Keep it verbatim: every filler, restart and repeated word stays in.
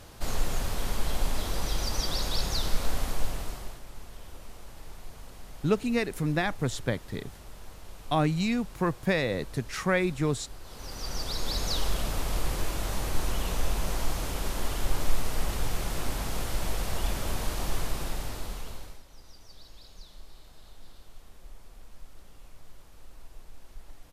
Looking at it from that perspective, are you prepared to trade your...